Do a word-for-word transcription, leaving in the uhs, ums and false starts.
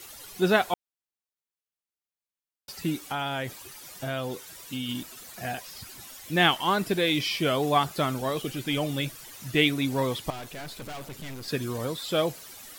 There's that T I L E S. Now, on today's show, Locked On Royals, which is the only daily Royals podcast about the Kansas City Royals. So,